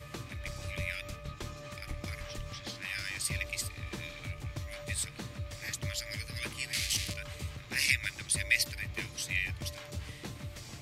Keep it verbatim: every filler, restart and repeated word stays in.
pikkuhiljaa arvostuksen ja, ja sielläkin ryhtyessä lähestymään samalla tavalla kirjallisuutta. Vähemmän tämmöisiä mestariteoksia ja tuosta